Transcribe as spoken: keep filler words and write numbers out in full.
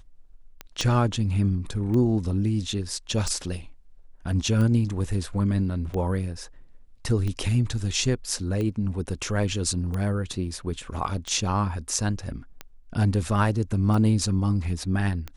charging him to rule the lieges justly, and journeyed with his women and warriors till he came to the ships laden with the treasures and rarities which Ra'ad Shah had sent him, and divided the monies among his men,